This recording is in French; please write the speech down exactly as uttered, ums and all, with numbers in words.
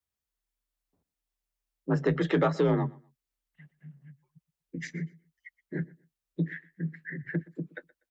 Ah, c'était plus que Barcelone. Hein.